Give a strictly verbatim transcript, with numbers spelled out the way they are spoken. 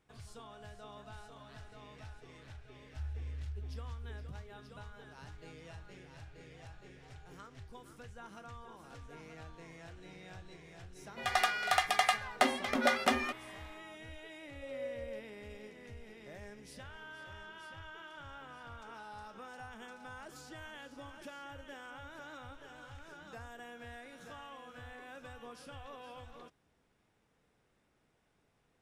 سال داور جان پیامبر علی علی علی هم کف زهرا علی علی علی علی امشب ره مسجد گم کردم در میخانه بگشا